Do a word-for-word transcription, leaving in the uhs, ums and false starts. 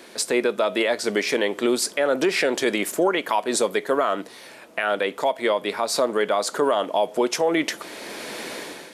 stated that the exhibition includes, in addition to the forty copies of the Quran and a copy of the Hassan Rida's Quran, of which only two